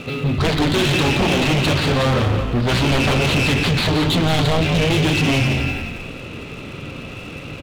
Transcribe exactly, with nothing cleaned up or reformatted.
On presse de tête est encore en zone carcérale. Les agents d'intervention technique sont retirés en zone immédiatement.